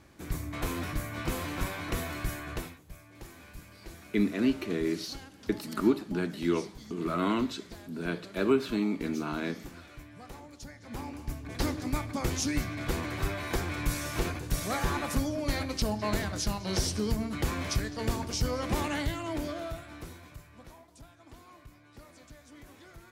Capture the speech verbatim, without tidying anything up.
In any case, it's good that you learned that everything in life